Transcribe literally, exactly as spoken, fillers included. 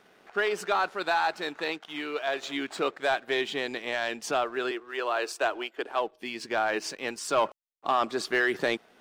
Praise God for that, and thank you as you took that vision and uh, really realized that we could help these guys. And so I'm um, just very thankful